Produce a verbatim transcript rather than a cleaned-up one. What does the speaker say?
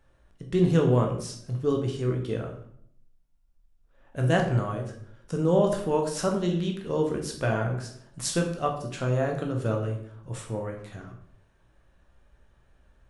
It'd been here once and will be here again. And that night, the North Fork suddenly leaped over its banks and swept up the triangular valley of Roaring Camp.